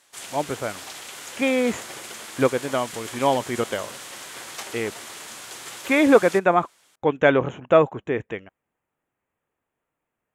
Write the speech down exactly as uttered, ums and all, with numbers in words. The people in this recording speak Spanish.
Vamos a empezar de nuevo. ¿Qué es lo que atenta más? Porque si no vamos a seguir oteados. Eh, ¿Qué es lo que atenta más contra los resultados que ustedes tengan?